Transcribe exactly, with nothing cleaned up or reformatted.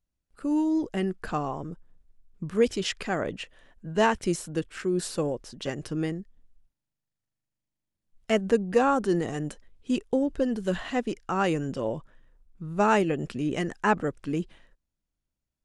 Cool and calm. British courage. That is the true sort, gentlemen. At the garden end, he opened the heavy iron door, violently and abruptly,